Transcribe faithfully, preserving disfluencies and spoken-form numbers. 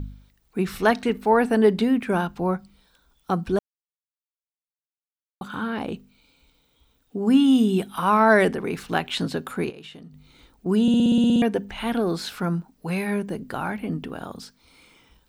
reflected forth on a dewdrop or a blade high. We are the reflections of creation. We are the petals from where the garden dwells.